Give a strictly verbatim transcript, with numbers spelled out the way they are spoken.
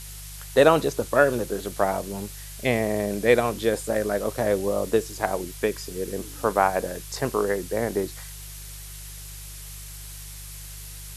They don't just affirm that there's a problem, and they don't just say like, okay, well, this is how we fix it and provide a temporary bandage.